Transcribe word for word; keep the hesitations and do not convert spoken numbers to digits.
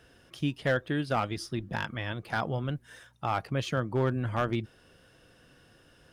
Key characters, obviously Batman, Catwoman, uh, Commissioner Gordon, Harvey